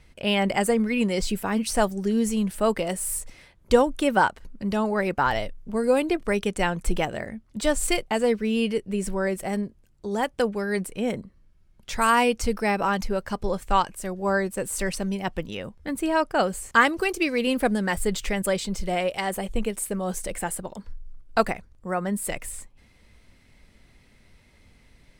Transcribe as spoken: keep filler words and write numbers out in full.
And as I'm reading this, you find yourself losing focus. Don't give up and don't worry about it. We're going to break it down together. Just sit as I read these words and let the words in. Try to grab onto a couple of thoughts or words that stir something up in you and see how it goes. I'm going to be reading from the Message translation today as I think it's the most accessible. Okay, Romans six.